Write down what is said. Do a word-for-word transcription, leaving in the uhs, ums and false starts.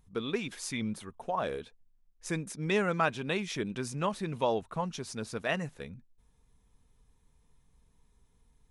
belief seems required, since mere imagination does not involve consciousness of anything.